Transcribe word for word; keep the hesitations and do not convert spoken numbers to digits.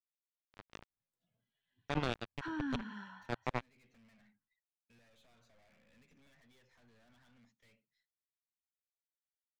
نتيجة المنح لشهر سبعة. نتيجة المنح ديت حد أهم حد محتاج